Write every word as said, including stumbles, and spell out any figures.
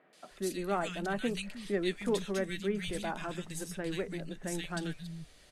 Absolutely right. And I think, you know, we've talked already briefly about how this is a play written at the same time as